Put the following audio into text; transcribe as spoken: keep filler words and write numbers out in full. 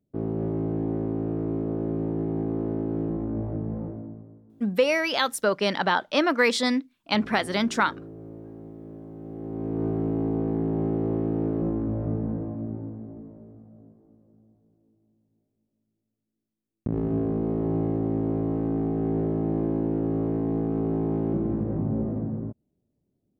Very outspoken about immigration and President Trump.